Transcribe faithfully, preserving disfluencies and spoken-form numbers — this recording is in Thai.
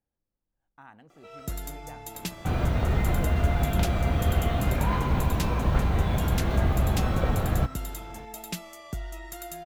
อ่านหนังสือพิมพ์หรือยัง